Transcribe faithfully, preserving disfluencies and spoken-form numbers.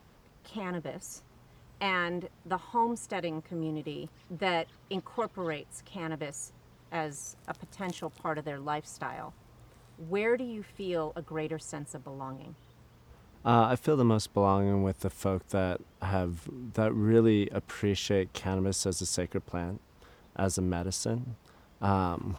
cannabis and the homesteading community that incorporates cannabis as a potential part of their lifestyle, where do you feel a greater sense of belonging? Uh, I feel the most belonging with the folk that have that really appreciate cannabis as a sacred plant, as a medicine, um,